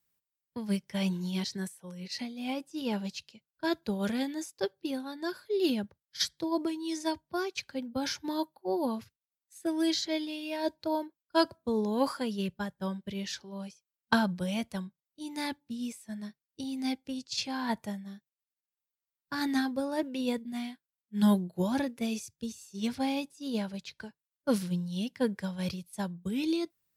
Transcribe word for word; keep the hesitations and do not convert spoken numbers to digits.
Вы, конечно, слышали о девочке, которая наступила на хлеб, чтобы не запачкать башмаков. Слышали и о том, как плохо ей потом пришлось. Об этом и написано, и напечатано. Она была бедная, но гордая и спесивая девочка. В ней, как говорится, были